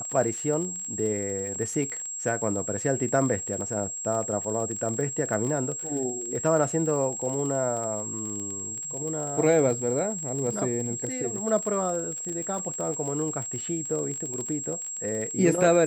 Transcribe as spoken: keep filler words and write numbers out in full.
aparición de, de Zeke, o sea, cuando aparecía el Titán Bestia, ¿no? O sea, estaba transformado en Titán Bestia caminando. Uh. Estaban haciendo como una... como una pruebas, ¿verdad? Algo una, así en el castillo. Sí, una prueba de, de campo, estaban como en un castillito, ¿viste? Un grupito. Eh, y y uno... estaba